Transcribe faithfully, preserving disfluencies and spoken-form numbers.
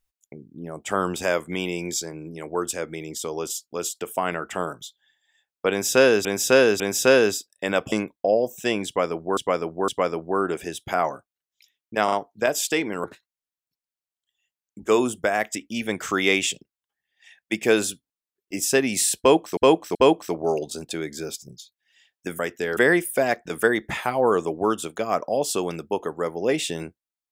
you know, terms have meanings, and, you know, words have meanings. So let's let's define our terms. But it says, it says, it says, and upholding all things by the words, by the words, by the word of his power. Now that statement goes back to even creation, because he said he spoke the spoke the spoke the worlds into existence. The right there, very fact, the very power of the words of God, also in the book of Revelation,